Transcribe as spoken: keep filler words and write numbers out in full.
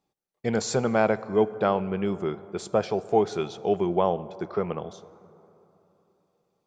In a cinematic rope-down maneuver, the Special Forces overwhelmed the criminals.